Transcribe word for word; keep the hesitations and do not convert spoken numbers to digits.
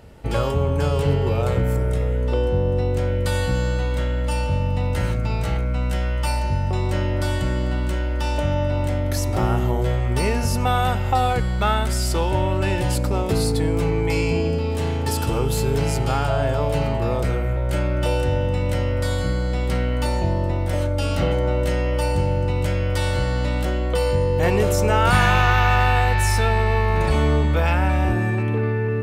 No, no other. Cause my home is my heart, my soul is close to me, as close as my own brother. And it's not